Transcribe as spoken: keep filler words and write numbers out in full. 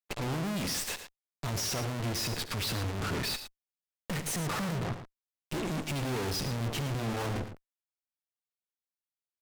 at least a seventy-six percent increase. It's incredible. It, it is, and we can't even